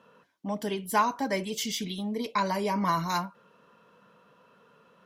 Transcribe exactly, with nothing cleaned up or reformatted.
Motorizzata dai dieci cilindri alla Yamaha.